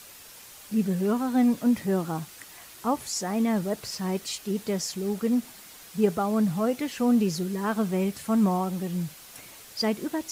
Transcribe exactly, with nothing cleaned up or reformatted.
Liebe Hörerinnen und Hörer, auf seiner Website steht der Slogan: Wir bauen heute schon die solare Welt von morgen. Seit über